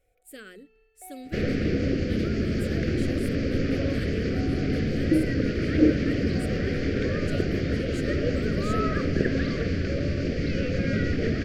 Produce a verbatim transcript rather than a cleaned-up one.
चाल संवेदना